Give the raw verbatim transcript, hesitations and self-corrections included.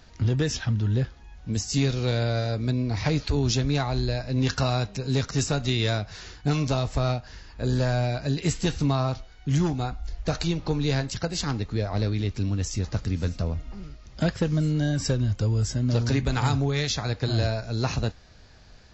لاباس الحمد لله. مستير، من حيث جميع النقاط الاقتصادية، النظافة، الاستثمار، اليوم تقييمكم لها انت قديش عندك على ولاية المنستير تقريبا توا؟ أكثر من سنة توا، سنة تقريبا و... عام واش على كل اللحظة.